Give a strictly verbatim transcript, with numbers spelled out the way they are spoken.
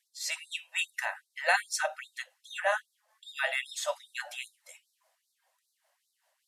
significa lanza protectora y alerizo combatiente.